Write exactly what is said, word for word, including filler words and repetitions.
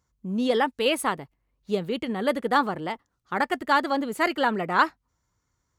நீயெல்லாம் பேசாத. என் வீட்டு நல்லதுக்கு தான் வரல, அடக்கத்துக்காவது வந்து விசாரிக்கலாம்லடா.